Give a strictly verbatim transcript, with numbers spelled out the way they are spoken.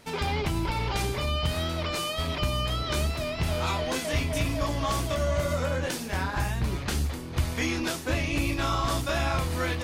I was eighteen going on thirty-nine, feeling the pain of every